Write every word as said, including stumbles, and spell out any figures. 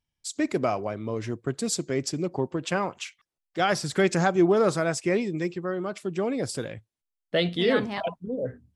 speak about why Moser participates in the Corporate Challenge. Guys, it's great to have you with us on Ask Andy, and thank you very much for joining us today. Thank you.